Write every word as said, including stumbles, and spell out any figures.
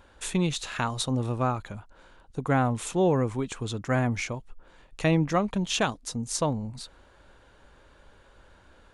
finished house on the Varvara, the ground floor of which was a dram shop, came drunken shouts and songs.